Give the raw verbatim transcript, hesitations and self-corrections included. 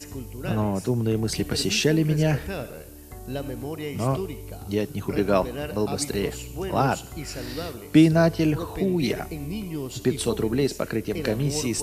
Но думные мысли посещали меня, но я от них убегал, был быстрее. Ладно. Пинатель хуя. пятьсот рублей с покрытием комиссии.